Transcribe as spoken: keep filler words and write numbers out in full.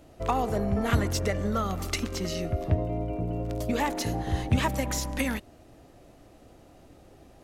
all the knowledge that love teaches you. You have to, you have to experience.